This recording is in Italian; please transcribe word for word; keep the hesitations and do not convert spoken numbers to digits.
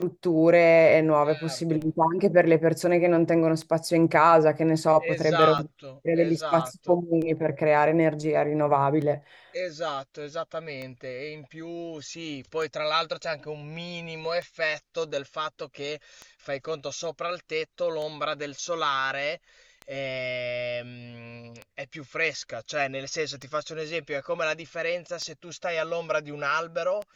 strutture e nuove certo. possibilità anche per le persone che non tengono spazio in casa, che ne so, potrebbero Esatto, avere degli spazi esatto. comuni per creare energia rinnovabile. Esatto, esattamente. E in più, sì, poi tra l'altro c'è anche un minimo effetto del fatto che fai conto sopra il tetto, l'ombra del solare ehm, è più fresca. Cioè, nel senso, ti faccio un esempio, è come la differenza se tu stai all'ombra di un albero